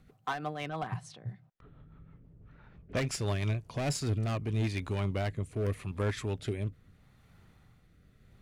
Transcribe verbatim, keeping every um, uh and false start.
I'm Elena Laster. Thanks, Elena. Classes have not been easy going back and forth from virtual to in